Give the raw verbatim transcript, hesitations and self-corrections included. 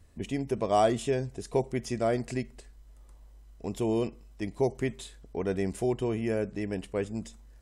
bestimmte Bereiche des Cockpits hineinklickt und so den Cockpit oder dem Foto hier dementsprechend